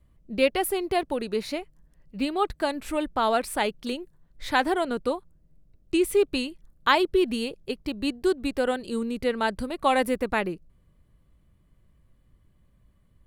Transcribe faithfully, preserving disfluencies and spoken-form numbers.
Data centre পরিবেশে, remote control পাওয়ার cycling সাধারণত TCP IP দিয়ে একটি বিদ্যুৎ বিতরণ ইউনিটের মাধ্যমে করা যেতে পারে।